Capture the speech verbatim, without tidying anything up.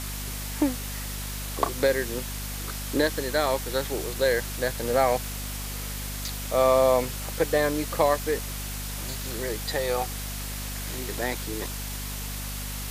It's better than nothing at all, because that's what was there, nothing at all. Um, I put down new carpet. You can't really tell. I need to vacuum it.